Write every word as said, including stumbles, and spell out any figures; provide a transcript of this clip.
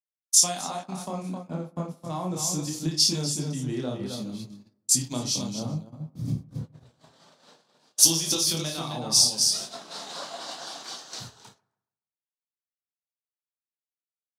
zwei Arten von, äh, von Frauen, das sind die Flitschen, das sind die Wählerischen. Sieht man schon, ne? So sieht das für Männer aus.